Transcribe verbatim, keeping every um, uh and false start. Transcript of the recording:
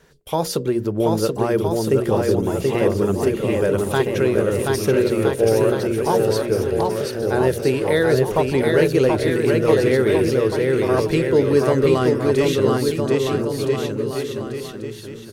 Possibly the one possibly that I would think of in my head when I'm thinking about a factory or a facility or an office building. And if the air is properly regulated in those areas, are people with underlying conditions